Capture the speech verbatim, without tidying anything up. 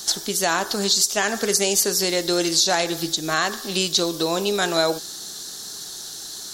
O Pisato registraram presença os vereadores Jairo Vidmar, Lídia Oldoni e Manuel